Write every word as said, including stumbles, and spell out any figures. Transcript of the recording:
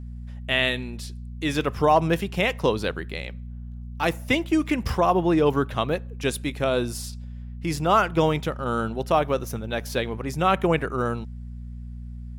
And is it a problem if he can't close every game? I think you can probably overcome it just because he's not going to earn, we'll talk about this in the next segment, but he's not going to earn